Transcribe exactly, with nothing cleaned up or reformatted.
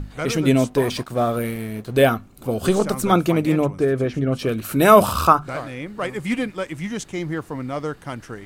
יש מדינות שכבר, אתה יודע, כבר הוכיחו את עצמן כמדינות, ויש מדינות שלפני ההוכחה.